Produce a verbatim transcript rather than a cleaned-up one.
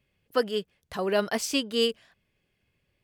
ꯊꯧꯔꯝ ꯑꯁꯤꯒꯤ